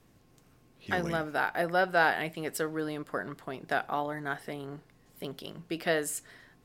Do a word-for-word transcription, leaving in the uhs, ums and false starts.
healing. I love that. I love that. And I think it's a really important point, that all or nothing thinking, because